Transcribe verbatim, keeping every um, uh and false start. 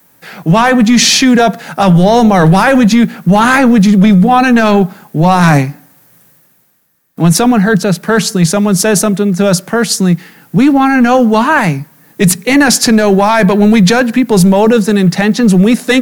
Why would you shoot up a Walmart? Why would you, why would you, we want to know why. When someone hurts us personally, someone says something to us personally, we want to know why. It's in us to know why, but when we judge people's motives and intentions, when we think